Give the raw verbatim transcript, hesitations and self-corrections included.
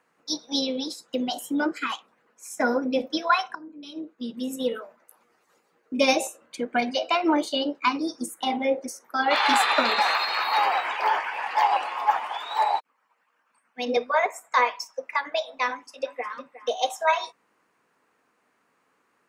it will reach the maximum height, so the Vy component will be zero. Thus, through projectile motion, Ali is able to score his goals. When the ball starts to come back down to the ground, the xy